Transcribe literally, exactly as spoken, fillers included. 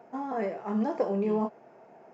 ah I'm not the only one